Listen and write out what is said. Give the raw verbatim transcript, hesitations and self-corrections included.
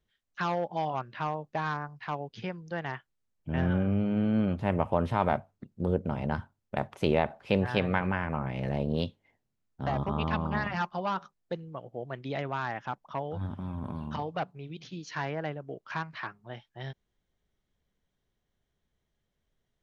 เทาอ่อนเทากลางเทาเข้มด้วยนะอืเออมใช่บางคนชอบแบบมืดหน่อยเนาะแบบสีแบบเข้มใช่เข้มมากๆหน่อยอะไรอย่างนี้อ๋อแต่พวกนี้ทำง่ายครับเพราะว่าเป็นแบบโอ้โหเหมือน ดี ไอ วาย อะครับเขาอ๋ออ๋ออ๋อเขาแบบมีวิธีใช้อะไรระบุข้างถังเลยนะ